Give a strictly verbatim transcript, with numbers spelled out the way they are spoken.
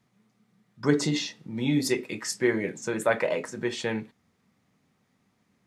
British Music Experience. So it's like an exhibition